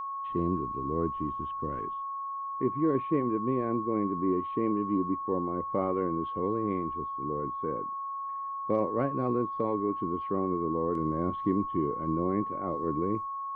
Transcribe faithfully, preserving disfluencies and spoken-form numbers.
ashamed of the Lord Jesus Christ. If you're ashamed of me, I'm going to be ashamed of you before my Father and his holy angels, the Lord said. Well, right now let's all go to the throne of the Lord and ask him to anoint outwardly